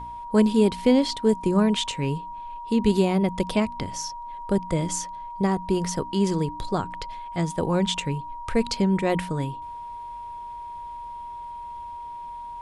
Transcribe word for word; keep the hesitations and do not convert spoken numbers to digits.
When he had finished with the orange tree, he began at the cactus, but this, not being so easily plucked as the orange tree, pricked him dreadfully.